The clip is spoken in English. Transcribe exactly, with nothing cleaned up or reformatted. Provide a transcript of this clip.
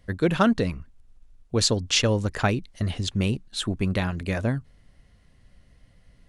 Good hunting, whistled Chill the Kite and his mate, swooping down together.